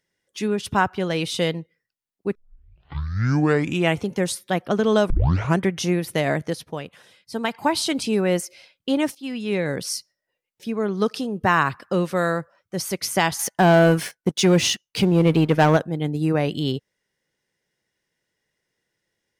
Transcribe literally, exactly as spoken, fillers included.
Jewish population, which U A E, I think there's like a little over one hundred Jews there at this point. So my question to you is, in a few years, if you were looking back over the success of the Jewish community development in the U A E,